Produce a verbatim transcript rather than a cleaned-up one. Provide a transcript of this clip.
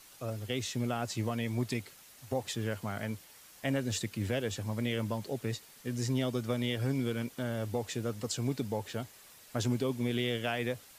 een race simulatie, wanneer moet ik boksen, zeg maar. En, en net een stukje verder, zeg maar, wanneer een band op is. Het is niet altijd wanneer hun willen uh, boksen, dat, dat ze moeten boksen. Maar ze moeten ook weer leren rijden